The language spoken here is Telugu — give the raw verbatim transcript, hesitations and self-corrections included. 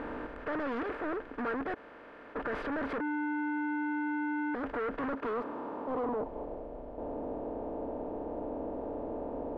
తన ఇయర్ ఫోన్ మంట కస్టమర్ కోర్టులో కేసు